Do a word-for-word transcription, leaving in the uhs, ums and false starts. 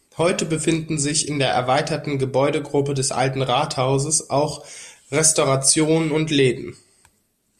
Heute befinden sich in der erweiterten Gebäudegruppe des alten Rathauses auch Restaurationen und Läden.